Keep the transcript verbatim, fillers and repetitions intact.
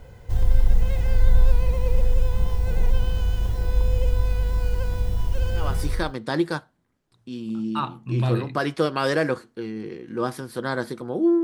Una vasija metálica y, ah, y vale. con un palito de madera lo, eh, lo hacen sonar así como... Uh,